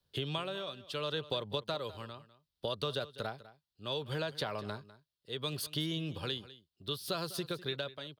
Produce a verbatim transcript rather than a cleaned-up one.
ହିମାଳୟ ଅଞ୍ଚଳରେ ପର୍ବତାରୋହଣ, ପଦଯାତ୍ରା, ନୌଭେଳା ଚାଳନା ଏବଂ ସ୍କିଇଂ ଭଳି ଦୁଃସାହସିକ କ୍ରୀଡ଼ା ପାଇଁ